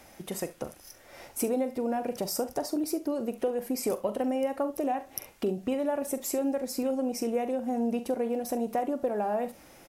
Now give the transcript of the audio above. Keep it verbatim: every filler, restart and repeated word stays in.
dicho sector. Si bien el tribunal rechazó esta solicitud, dictó de oficio otra medida cautelar que impide la recepción de residuos domiciliarios en dicho relleno sanitario, pero a la vez